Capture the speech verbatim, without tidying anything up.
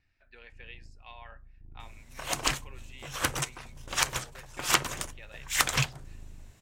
The referees are um, psychology.